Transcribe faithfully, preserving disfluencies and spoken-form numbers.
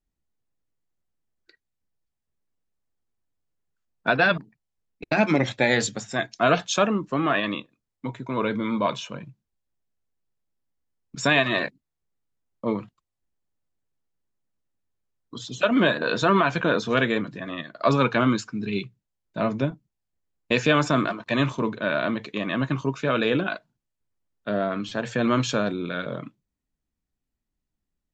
آه، دهب. دهب ما رحتهاش، بس انا رحت شرم، فهم يعني ممكن يكونوا قريبين من بعض شويه. بس انا يعني أقول. بص، شرم شرم على فكره صغيره جامد، يعني اصغر كمان من اسكندريه. تعرف ده؟ هي فيها مثلا مكانين خروج، آه، أماك... يعني اماكن خروج فيها قليله. آه، مش عارف، فيها الممشى ال-